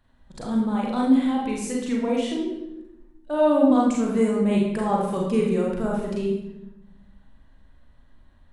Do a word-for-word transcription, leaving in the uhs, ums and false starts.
But on my unhappy situation? Oh, Montraville, may God forgive your perfidy.